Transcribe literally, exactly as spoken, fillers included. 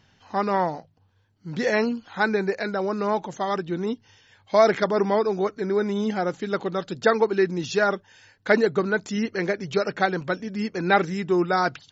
hono mbi'en hande nde endan wonno ko fawar joni hoore kabaru mawɗo ngo woɗɗeni woni hara filla ko narto janggoɓe leydi Niger kañum e gomnati ɓe gaɗi joɗo kalen balɗiɗi ɓe nardi dow laabi